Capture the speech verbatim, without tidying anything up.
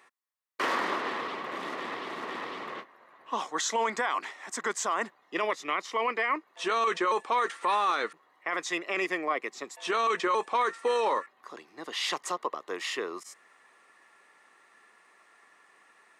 Oh, we're slowing down. That's a good sign. You know what's not slowing down? JoJo Part five. Haven't seen anything like it since JoJo Part four. God, he never shuts up about those shows.